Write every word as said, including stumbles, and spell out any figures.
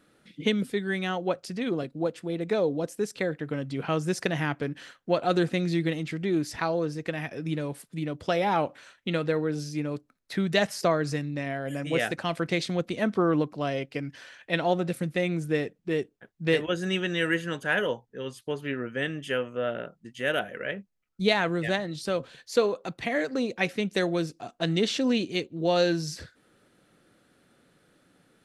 him figuring out what to do, like which way to go, what's this character going to do, how's this going to happen, what other things are you going to introduce, how is it going to, you know, you know, play out. You know, there was, you know, two Death Stars in there, and then what's yeah. the confrontation with the Emperor look like, and and all the different things that that that it wasn't even the original title. It was supposed to be Revenge of uh, the Jedi, right? Yeah, Revenge. Yeah. So so apparently, I think there was uh, initially it was.